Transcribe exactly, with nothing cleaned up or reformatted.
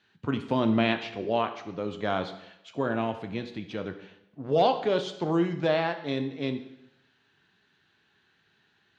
pretty fun match to watch with those guys squaring off against each other. Walk us through that, and and